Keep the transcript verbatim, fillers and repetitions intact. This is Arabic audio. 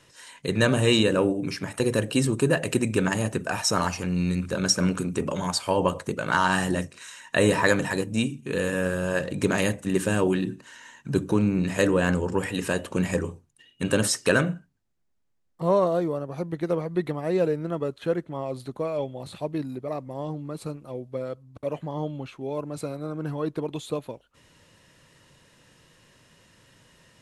انما هي لو مش محتاجه تركيز وكده، اكيد الجماعيه هتبقى احسن، عشان انت مثلا ممكن تبقى مع اصحابك، تبقى مع اهلك، اي حاجه من الحاجات دي. آه، الجماعيات اللي فيها وال... بتكون حلوه يعني، والروح اللي فيها تكون حلوه. انت نفس الكلام؟ اه ايوه، انا بحب كده، بحب الجماعيه لان انا بتشارك مع اصدقائي او مع اصحابي اللي بلعب معاهم مثلا، او ب... بروح معاهم مشوار مثلا. انا من هوايتي برضو السفر.